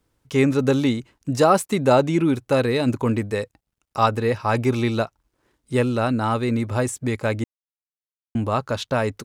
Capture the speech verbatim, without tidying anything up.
ಕೇಂದ್ರದಲ್ಲಿ ಜಾಸ್ತಿ ದಾದೀರು ಇರ್ತಾರೆ ಅಂದ್ಕೊಂಡಿದ್ದೆ, ಆದ್ರೆ ಹಾಗಿರ್ಲಿಲ್ಲ. ಎಲ್ಲ ನಾವೇ ನಿಭಾಯ್ಸ್ಬೇಕಾಗಿತ್ತು. ತುಂಬಾ ಕಷ್ಟ ಆಯ್ತು.